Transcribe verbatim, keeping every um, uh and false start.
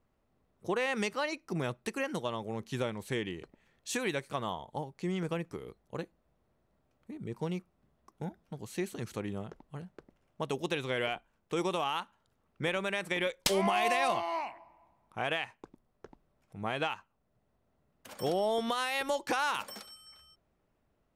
これメカニックもやってくれんのかな、この機材の整理。修理だけかな。あ、君メカニック？あれ？え、メカニック、ん？なんか清掃員ふたりいない？あれ？待って、怒ってる人がいる。ということはメロメロやつがいる。お前だよ。帰れ。お前だ。お前もか。